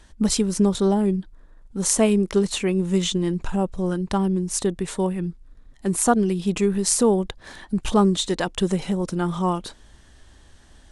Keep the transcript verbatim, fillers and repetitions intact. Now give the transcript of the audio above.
But he was not alone. The same glittering vision in purple and diamond stood before him, and suddenly he drew his sword and plunged it up to the hilt in her heart.